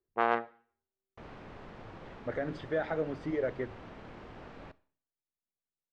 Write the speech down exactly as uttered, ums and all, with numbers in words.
ما كانتش فيها حاجة مثيرة كده.